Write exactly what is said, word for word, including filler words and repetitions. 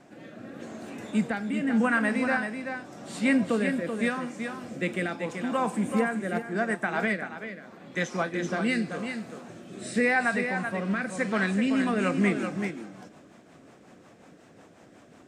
Y también en buena medida siento decepción de que la postura oficial de la ciudad de Talavera, de su ayuntamiento, sea la de conformarse con el mínimo de los mínimos.